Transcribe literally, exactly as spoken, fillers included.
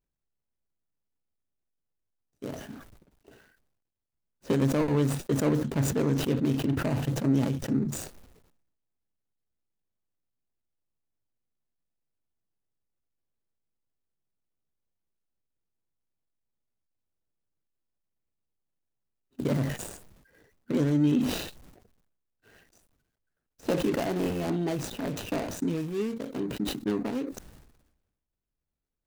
Yeah. So there's always there's always the possibility of making profit on the items. Yes, really niche. So have you got any um, nice charge shots near you that one can should know about?